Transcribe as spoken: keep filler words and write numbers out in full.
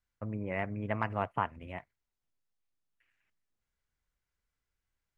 มันมีอะไรมีน้ำมันรอสั่นเนี้ย